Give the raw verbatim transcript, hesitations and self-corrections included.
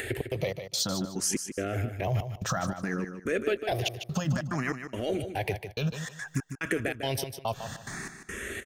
So we'll see, uh, you know, travel there a little bit. But yeah, they played better when they were home. I could, I could balance off.